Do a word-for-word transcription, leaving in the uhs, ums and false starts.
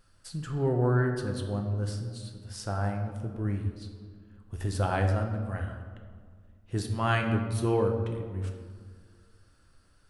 Listen to her words as one listens to the sighing of the breeze, with his eyes on the ground, his mind absorbed in reflection.